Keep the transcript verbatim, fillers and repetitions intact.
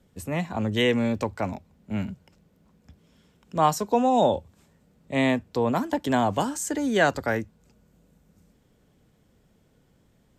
ですね。あのゲーム特化の。うん。まああそこも、えー、っと、なんだっけな、バースレイヤーとか、